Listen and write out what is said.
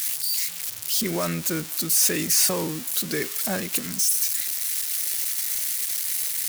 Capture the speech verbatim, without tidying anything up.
he wanted to say so to the alchemist.